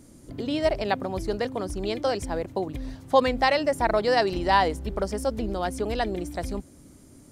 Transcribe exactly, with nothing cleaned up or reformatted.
Líder en la promoción del conocimiento del saber público. Fomentar el desarrollo de habilidades y procesos de innovación en la administración pública.